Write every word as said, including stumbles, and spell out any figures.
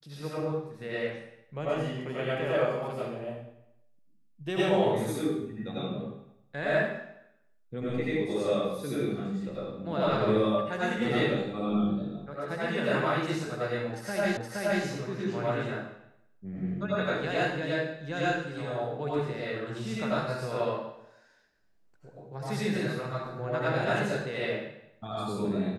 きっと思ってて、マジこれやりたいわと思ってたんだよね。でも、すぐ出たんだ。えでも結構さ、すぐ感じた。もうだから、初めて、初めての生意気とかでも、使い、使い仕事もあるじゃん。うん。とにかく嫌や、嫌や、嫌やっていうのを覚えてて、にしゅうかん経つと、忘れてるんですよ、その感覚。もうなんか慣れちゃって、あ、そうね。